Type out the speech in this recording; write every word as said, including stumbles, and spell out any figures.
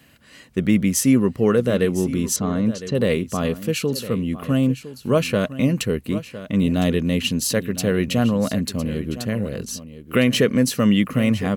The B B C reported that it will be signed today by officials from Ukraine, Russia, and Turkey, and United Nations Secretary-General Antonio Guterres. Grain shipments from Ukraine have